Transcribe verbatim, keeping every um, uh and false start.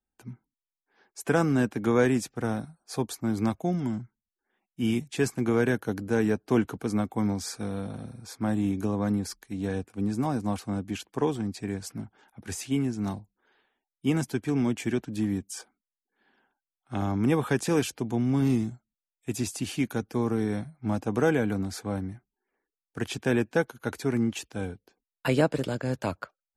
Странно это говорить про собственную знакомую. И, честно говоря, когда я только познакомился с Марией Голованивской, я этого не знал. Я знал, что она пишет прозу интересную, а про стихи не знал. И наступил мой черед удивиться. Мне бы хотелось, чтобы мы эти стихи, которые мы отобрали, Алена, с вами, прочитали так, как актеры не читают. А я предлагаю так.